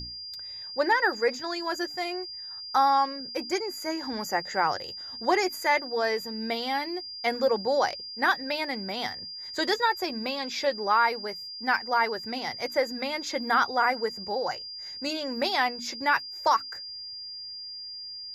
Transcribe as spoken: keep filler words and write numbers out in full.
when that originally was a thing, um, it didn't say homosexuality. What it said was man and little boy, not man and man. So it does not say man should lie with, not lie with man. It says man should not lie with boy, meaning man should not fuck